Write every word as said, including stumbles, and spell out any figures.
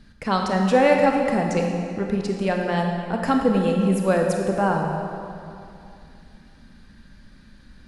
Count Andrea Cavalcanti, repeated the young man, accompanying his words with a bow.